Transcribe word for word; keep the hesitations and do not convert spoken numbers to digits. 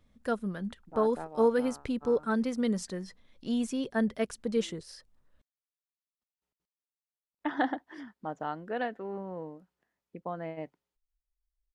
government, both over his people and his ministers, easy and expeditious. 맞아. 안 그래도 이번에